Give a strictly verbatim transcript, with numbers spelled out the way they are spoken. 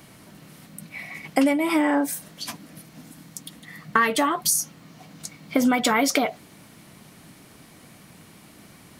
And then I have eye drops, because my dry eyes get